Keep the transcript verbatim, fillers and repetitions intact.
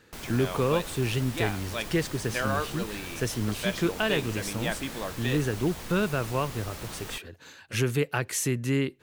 Le corps se génitalise. Qu'est-ce que ça signifie? Ça signifie qu'à l'adolescence, les ados peuvent avoir des rapports sexuels. Je vais accéder